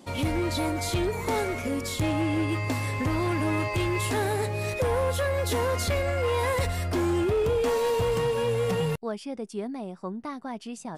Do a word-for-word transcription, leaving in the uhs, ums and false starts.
人间清欢可期，落落冰川，流转这千年故意。我设的绝美红大褂之小